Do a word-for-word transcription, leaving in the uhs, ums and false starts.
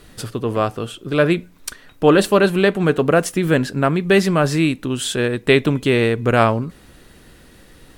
σε αυτό το βάθος. Δηλαδή, πολλές φορές βλέπουμε τον Brad Stevens να μην παίζει μαζί τους ε, Tatum και Brown